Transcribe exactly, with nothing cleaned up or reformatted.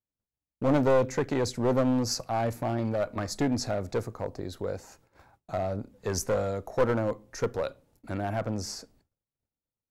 One of the trickiest rhythms I find that my students have difficulties with uh, is the quarter note triplet, and that happens